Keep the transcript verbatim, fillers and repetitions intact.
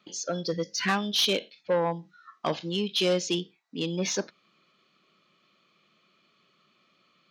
It's under the Township form of New Jersey Municipal